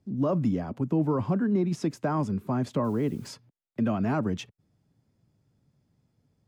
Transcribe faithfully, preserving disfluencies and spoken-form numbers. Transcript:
love the app with over one hundred eighty-six thousand five-star ratings. And on average,